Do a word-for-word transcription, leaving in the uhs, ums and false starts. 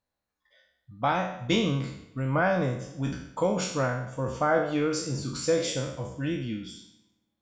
Bing remained with Cochran for five years in succession of reviews.